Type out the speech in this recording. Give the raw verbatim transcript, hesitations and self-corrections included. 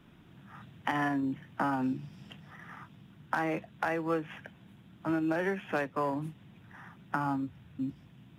and um, I I was on a motorcycle um,